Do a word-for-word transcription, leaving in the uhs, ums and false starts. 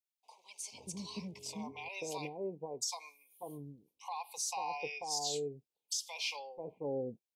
Coincidence, Clark. So Maddie's so like, like some, some prophesized, prophesized special, special